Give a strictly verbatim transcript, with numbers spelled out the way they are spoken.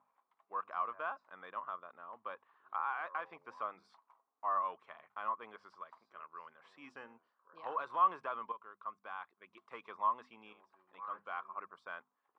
work out of that, and they don't have that now. But I, I think the Suns are okay. I don't think this is like going to ruin their season. Yeah. Oh, as long as Devin Booker comes back, they get, take as long as he needs, and he comes back one hundred percent.